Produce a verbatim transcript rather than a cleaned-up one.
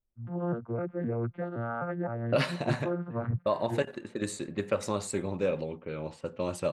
Ouais, quoi, il n'y a aucun, il y a rien qui se pose, ouais. Bon, en fait, c'est des, des personnages secondaires, donc euh, on s'attend à ça.